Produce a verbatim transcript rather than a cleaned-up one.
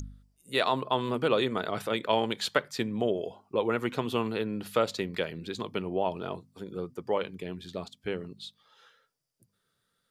Yeah, I'm I'm a bit like you, mate. I think I'm expecting more. Like whenever he comes on in the first team games, it's not been a while now. I think the the Brighton game was his last appearance.